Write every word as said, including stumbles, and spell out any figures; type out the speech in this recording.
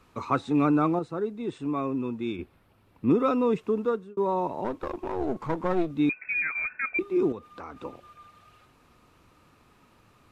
橋が流されてしまうので、村の人たちは頭を抱えておったと。